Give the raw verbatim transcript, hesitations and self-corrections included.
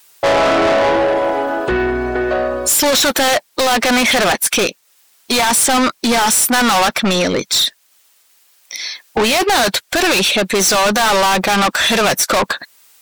Slušate Lagani hrvatski. Ja sam Jasna Novak-Milić. U jednoj od prvih epizoda Laganog hrvatskog